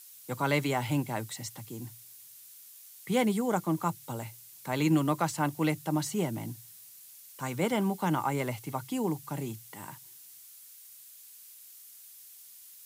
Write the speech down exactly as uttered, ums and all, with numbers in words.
joka leviää henkäyksestäkin. Pieni juurakon kappale tai linnun nokassaan kuljettama siemen tai veden mukana ajelehtiva kiulukka riittää.